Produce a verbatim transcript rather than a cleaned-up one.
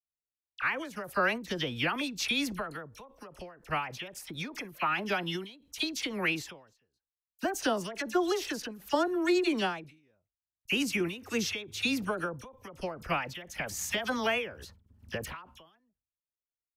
I was referring to the Yummy Cheeseburger Book Report projects that you can find on Unique Teaching Resources. That sounds like a delicious and fun reading idea. These uniquely shaped cheeseburger book report projects have seven layers. The top bun